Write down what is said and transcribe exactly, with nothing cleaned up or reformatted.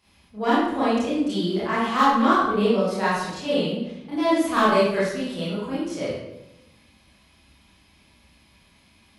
One point, indeed, I have not been able to ascertain, and that is how they first became acquainted.